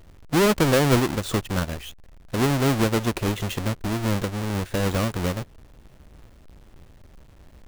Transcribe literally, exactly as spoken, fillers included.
You have to learn a little of such matters. A young lady of education should not be ignorant of money affairs altogether.